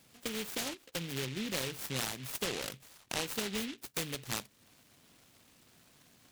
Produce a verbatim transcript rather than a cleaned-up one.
for yourself in the Alito Salon store, also linked in the top